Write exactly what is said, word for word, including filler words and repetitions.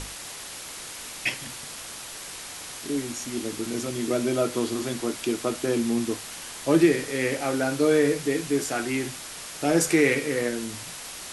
Uy, sí, los lunes son igual de latosos en cualquier parte del mundo. Oye, eh, hablando de, de- de salir, sabes que